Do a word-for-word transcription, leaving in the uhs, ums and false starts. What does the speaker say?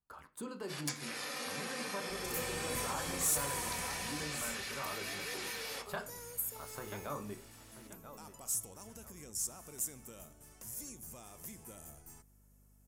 ఖర్చులు తగ్గించి అసహ్యంగా ఉంది. A Pastoral da Criança apresenta Viva a Vida.